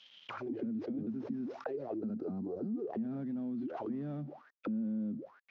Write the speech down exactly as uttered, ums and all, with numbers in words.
Ach, ja, das ist dieses Eier-Drama. Ja, genau, Südkorea. Äh,